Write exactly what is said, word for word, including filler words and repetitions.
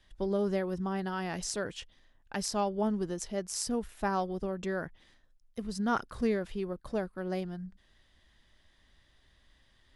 Below there with mine eye I searched. I saw one with his head so foul with ordure, it was not clear if he were clerk or layman.